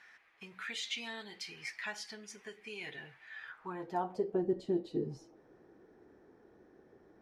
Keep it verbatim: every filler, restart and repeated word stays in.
In Christianity, customs of the theatre were adopted by the churches.